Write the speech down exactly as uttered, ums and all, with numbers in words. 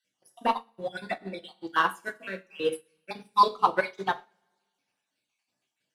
about one minute less for five days and full coverage in the